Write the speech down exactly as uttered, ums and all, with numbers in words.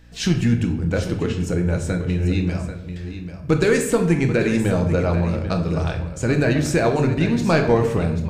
should you do? And that's the question Sarina sent me in an email. But there is something in that email that I want to underline. Sarina, you say, I want to be with my boyfriend